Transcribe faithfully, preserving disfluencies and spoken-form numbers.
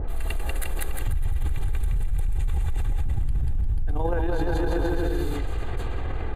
And all that is, is, is, is, is